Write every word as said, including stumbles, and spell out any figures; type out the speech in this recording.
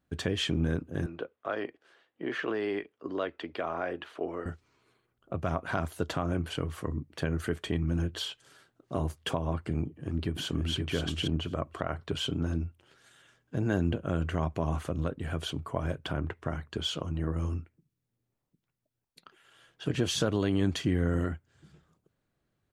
meditation, and, and I usually like to guide for about half the time. So for ten or fifteen minutes, I'll talk and, and give some and suggestions give some... about practice, and then and then uh, drop off and let you have some quiet time to practice on your own. So just settling into your